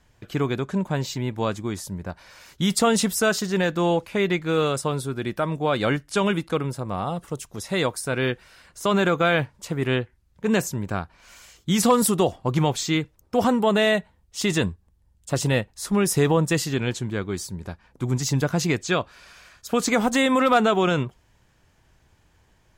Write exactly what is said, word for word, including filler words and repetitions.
기록에도 큰 관심이 모아지고 있습니다. 이천십사 시즌에도 K리그 선수들이 땀과 열정을 밑거름 삼아 프로축구 새 역사를 써내려갈 채비를 끝냈습니다. 이 선수도 어김없이 또 한 번의 시즌, 자신의 스물세 번째 시즌을 준비하고 있습니다. 누군지 짐작하시겠죠? 스포츠계 화제 인물을 만나보는